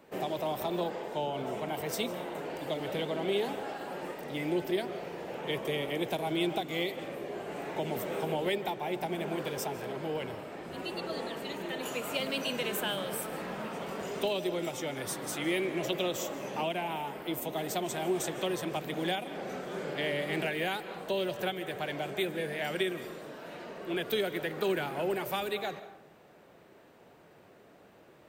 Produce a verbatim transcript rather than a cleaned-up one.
Estamos trabajando con, con AGESIC y con el Ministerio de Economía y Industria este, en esta herramienta que como, como venta a país también es muy interesante, ¿no? Es muy buena. ¿En qué tipo de inversiones están especialmente interesados? Todo tipo de inversiones. Si bien nosotros ahora focalizamos en algunos sectores en particular, eh, en realidad todos los trámites para invertir, desde abrir un estudio de arquitectura o una fábrica,